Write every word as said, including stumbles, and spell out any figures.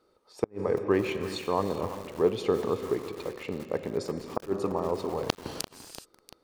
sending vibrations strong enough to register an earthquake detection mechanisms hundreds of miles away.